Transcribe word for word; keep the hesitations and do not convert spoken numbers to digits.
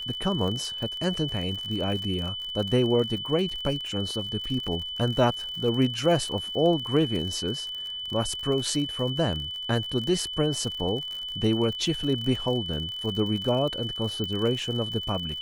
The commons had entertained the idea that they were the great patrons of the people and that the redress of all grievances must proceed from them, and to this principle they were chiefly beholden for the regard and consideration of the public.